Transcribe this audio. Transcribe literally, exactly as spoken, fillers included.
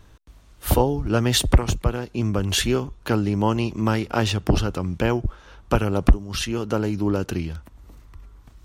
Fou la més pròspera invenció que el dimoni mai haja posat en peu per a la promoció de la idolatria.